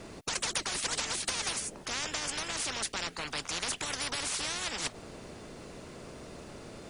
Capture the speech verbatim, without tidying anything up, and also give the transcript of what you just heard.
Porque te confunden ustedes. Candace, no lo hacemos para competir, es por diversión.